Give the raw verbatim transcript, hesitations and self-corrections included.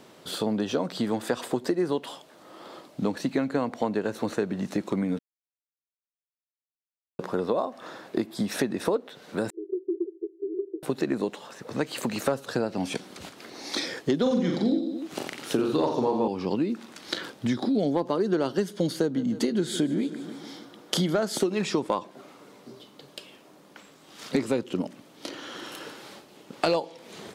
Ce sont des gens qui vont faire fauter les autres. Donc si quelqu'un prend des responsabilités communautaires et qui fait des fautes, ben, c'est fauter les autres. C'est pour ça qu'il faut qu'il fasse très attention. Et donc du coup, c'est le Zohar qu'on va voir aujourd'hui, du coup on va parler de la responsabilité de celui qui va sonner le chauffard. Exactement. Alors,